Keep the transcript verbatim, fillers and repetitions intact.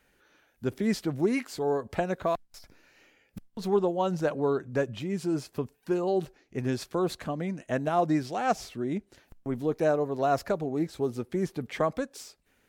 The Feast of Weeks or Pentecost, those were the ones that were that Jesus fulfilled in his first coming. And now these last three we've looked at over the last couple of weeks was the Feast of Trumpets,